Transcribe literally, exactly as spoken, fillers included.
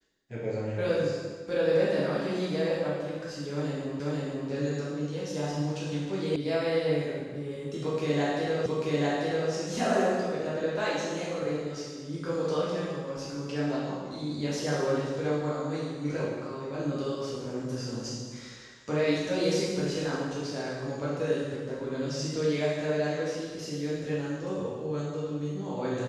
Me pasa a mí lo Pero, mismo. pero depende, ¿no? Yo llegué a ver partidos, qué sé yo, en el, mun- en el Mundial del dos mil diez, ya hace mucho tiempo, llegué a ver eh, tipo que el arquero, tipo que el arquero se tiraba la, auto- la pelota y salía corriendo así, y como todos quedan como así como, ¿qué onda, no? Y, y hacía goles, pero bueno, muy, muy rebuscado, igual no todos seguramente son así. Pero he visto y eso impresiona mucho, o sea, como parte del espectáculo. No sé si tú llegaste a ver algo así, qué sé yo, entrenando o jugando tú mismo o en la